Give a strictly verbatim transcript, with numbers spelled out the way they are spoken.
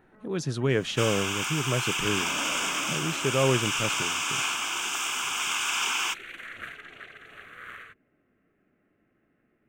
It was his way of showing that he was my superior. At least it always impressed me with this.